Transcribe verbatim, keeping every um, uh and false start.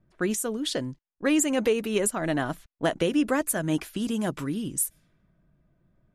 Free solution. Raising a baby is hard enough. Let Baby Brezza make feeding a breeze.